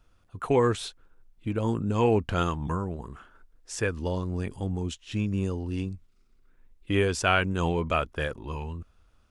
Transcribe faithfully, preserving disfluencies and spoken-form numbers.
"Of course, you don't know Tom Merwin," said Longley almost genially. "Yes, I know about that loan.